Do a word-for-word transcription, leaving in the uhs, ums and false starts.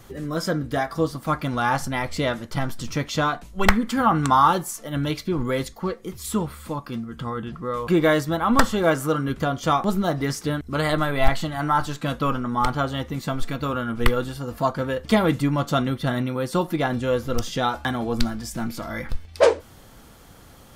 unless I'm that close to fucking last and I actually have attempts to trick shot. When you turn on mods and it makes people rage quit, it's so fucking retarded, bro. Okay guys, man, I'm gonna show you guys a little Nuketown shot. It wasn't that distant, but I had my reaction. I'm not just gonna throw it in a montage or anything, so I'm just gonna throw it in a video just for the fuck of it. Can't really do much on Nuketown anyway, so hopefully you guys enjoy this little shot. I know it wasn't that distant, I'm sorry.